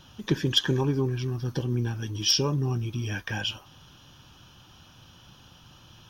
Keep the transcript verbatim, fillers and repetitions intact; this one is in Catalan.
i que fins que no li donés una determinada lliçó no aniria a casa.